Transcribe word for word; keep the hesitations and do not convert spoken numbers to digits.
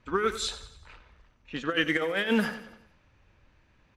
Roots. She's ready to go in.